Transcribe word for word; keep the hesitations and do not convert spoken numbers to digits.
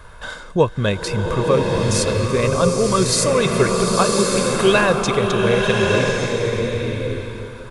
What makes him provoke one so then? I'm almost sorry for it, but I would be glad to get away at any rate.